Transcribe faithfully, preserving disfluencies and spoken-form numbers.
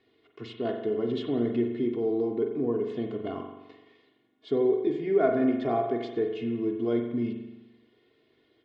perspective. I just want to give people a little bit more to think about. So if you have any topics that you would like me